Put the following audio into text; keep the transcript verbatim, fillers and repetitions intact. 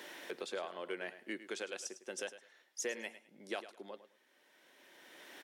Tosiaan Odyne ykköselle sitten se, sen jatkumo